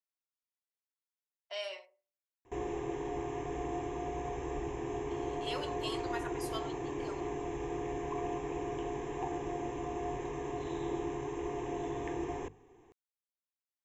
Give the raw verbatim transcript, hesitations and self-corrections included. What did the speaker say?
É. Eu entendo, mas a pessoa não entendeu.